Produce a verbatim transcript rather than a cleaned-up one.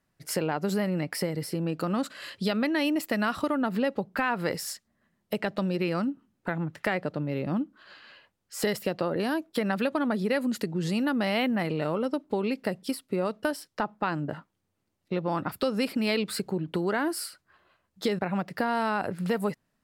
της Ελλάδος, δεν είναι εξαίρεση η Μύκονος. Για μένα είναι στενάχωρο να βλέπω κάβες εκατομμυρίων, πραγματικά εκατομμυρίων, σε εστιατόρια και να βλέπω να μαγειρεύουν στην κουζίνα με ένα ελαιόλαδο πολύ κακής ποιότητας τα πάντα. Λοιπόν, αυτό δείχνει έλλειψη κουλτούρας και πραγματικά δεν βοηθάει.